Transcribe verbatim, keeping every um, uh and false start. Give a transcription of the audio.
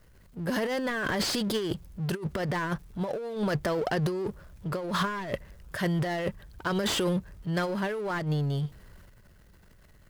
ꯘꯔꯥꯅꯥ ꯑꯁꯤꯒꯤ ꯙ꯭ꯔꯨꯄꯗ ꯃꯑꯣꯡ ꯃꯇꯧ ꯑꯗꯨ ꯒꯧꯍꯥꯔ, ꯈꯟꯗꯔ ꯑꯃꯁꯨꯡ ꯅꯧꯍꯔꯋꯥꯅꯤꯅꯤ꯫